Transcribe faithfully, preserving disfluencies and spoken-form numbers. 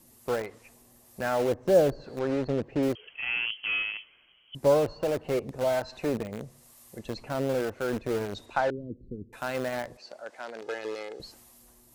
for age. Now with this, we're using a piece of borosilicate glass tubing, which is commonly referred to as Pyrex or Kymax, our common brand names.